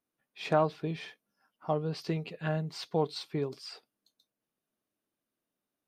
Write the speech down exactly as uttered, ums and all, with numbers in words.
Shellfish harvesting and sports fields.